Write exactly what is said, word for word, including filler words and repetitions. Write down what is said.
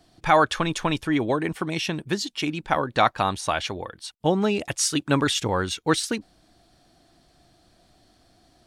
Power twenty twenty-three award information, visit j d power dot com slash awards. Only at Sleep Number stores or Sleep...